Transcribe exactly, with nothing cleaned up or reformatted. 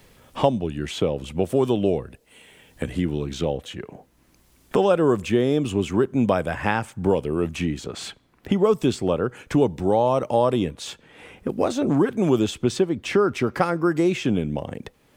Humble yourselves before the Lord, and he will exalt you. The letter of James was written by the half-brother of Jesus. He wrote this letter to a broad audience. It wasn't written with a specific church or congregation in mind.